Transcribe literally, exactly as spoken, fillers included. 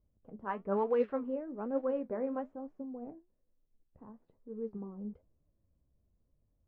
Can't I go away from here, run away, bury myself somewhere? Passed through his mind.